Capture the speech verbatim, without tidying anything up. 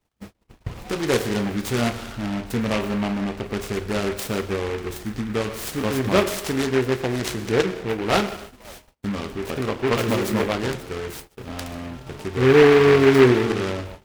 To widać w granowicie. Tym razem mamy na tapecie D L C do, do Sleeping Dogs. Sleeping Dogs, czyli jeden z najfajniejszych gier w ogóle. W tym roku, tak. W tym roku, tak, zdecydowanie. To jest e, takiego...